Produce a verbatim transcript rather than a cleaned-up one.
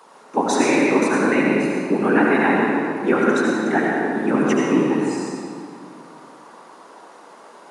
Posee dos andenes, uno lateral y otro central, y ocho vías.